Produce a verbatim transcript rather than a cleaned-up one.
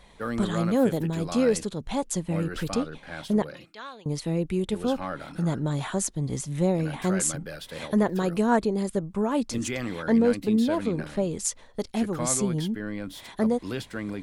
During but the run I know that my July, dearest little pets are very pretty, and that away. my darling is very beautiful, and that my husband is very and handsome, and that my guardian has the brightest and most benevolent face that ever Chicago was seen, and that